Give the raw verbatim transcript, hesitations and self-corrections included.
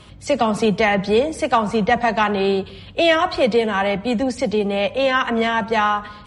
စစ်ကောင်စီတပ်အပြင်စစ်ကောင်စီတပ်ဖက်ကနေအင်အားဖြည့်တင်းလာတဲ့ပြည်သူစစ်တွေနဲ့အင်အားအများအပြား